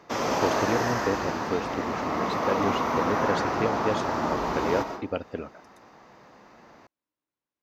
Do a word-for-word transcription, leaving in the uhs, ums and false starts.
Posteriormente realizó estudios universitarios de Letras y Ciencias en Montpellier y Barcelona.